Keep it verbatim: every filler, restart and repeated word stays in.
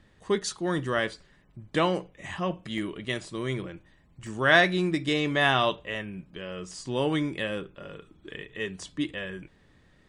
quick scoring drives don't help you against New England. Dragging the game out and uh, slowing uh, uh, and spe- uh,